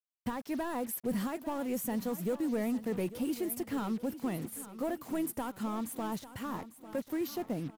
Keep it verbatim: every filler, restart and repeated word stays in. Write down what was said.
Pack your bags with high-quality essentials you'll be wearing for vacations to come with Quince. Go to quince dot com slash pack for free shipping